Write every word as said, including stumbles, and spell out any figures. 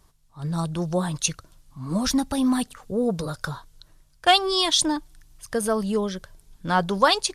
А на одуванчик можно поймать облако? Конечно, сказал ежик. На одуванчик